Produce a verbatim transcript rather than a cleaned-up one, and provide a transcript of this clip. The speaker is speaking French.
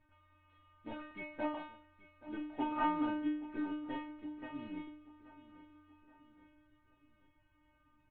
Merci Sarah. Le programme m'indique que le test est terminé.